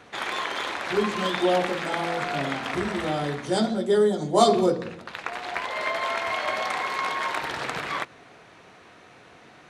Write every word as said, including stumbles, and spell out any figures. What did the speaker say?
Please make welcome now uh, to uh, Janet McGarry and Wildwood.